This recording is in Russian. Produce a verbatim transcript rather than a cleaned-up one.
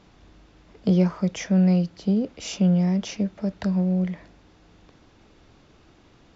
я хочу найти щенячий патруль